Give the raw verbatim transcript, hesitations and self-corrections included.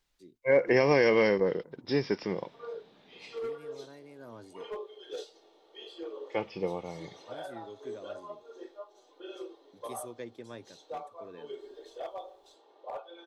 え、やばいやばいやばいやばい。人生詰むわ。全然笑えねえな、マジで。ガチで笑えん。ななじゅうろくがマジでいけそうかいけまいかっていうところだよね。